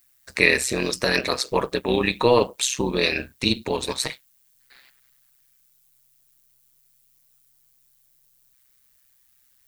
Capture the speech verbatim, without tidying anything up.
que si uno está en transporte público, suben tipos, no sé.